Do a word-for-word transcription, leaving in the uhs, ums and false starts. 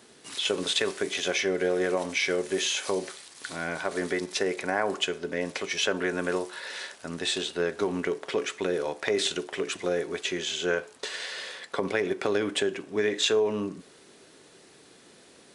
Some of the still pictures I showed earlier on showed this hub uh, having been taken out of the main clutch assembly in the middle, and this is the gummed up clutch plate or pasted up clutch plate, which is uh, completely polluted with its own